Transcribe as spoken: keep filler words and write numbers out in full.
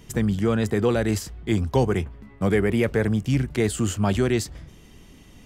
de millones de dólares en cobre. No debería permitir que sus mayores